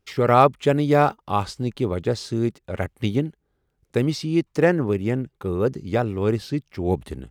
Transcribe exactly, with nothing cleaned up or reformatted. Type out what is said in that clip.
شراب چٮ۪نہٕ یا آسنہٕ کہِ وجہہ سۭتۍ رٹنہٕ یِن، تٔمِس یِیہِ ترٛٮ۪ن ؤرۍ یَن قٲد یا لورِ سۭتۍ چوب دِنہٕ۔